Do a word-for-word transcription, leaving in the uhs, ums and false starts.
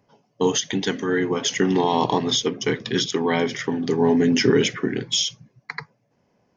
Most contemporary Western law on the subject is derived from the Roman jurisprudence.